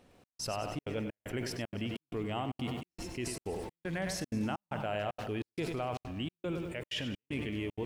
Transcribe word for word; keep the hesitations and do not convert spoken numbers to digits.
साथ ही अगर नेटफ्लिक्स ने अमेरिकी प्रोग्राम की किस किस्त को इंटरनेट से ना हटाया तो इसके खिलाफ लीगल एक्शन लेने के लिए वो